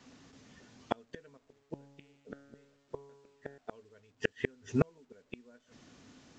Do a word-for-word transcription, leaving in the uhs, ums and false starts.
El terme corporatiu també es pot aplicar a organitzacions no lucratives